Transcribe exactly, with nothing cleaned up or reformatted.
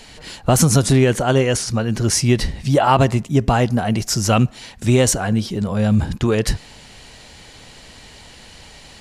Was uns natürlich als allererstes mal interessiert, wie arbeitet ihr beiden eigentlich zusammen? Wer ist eigentlich in eurem Duett?